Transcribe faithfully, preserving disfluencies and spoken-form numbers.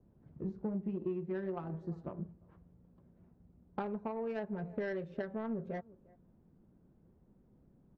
is going to be a very loud system. On the hallway, I have my Faraday chevron, which